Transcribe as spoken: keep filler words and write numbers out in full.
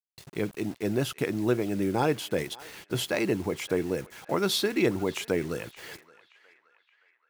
in, in this in living in the United States, the state in which they live, or the city in which they live.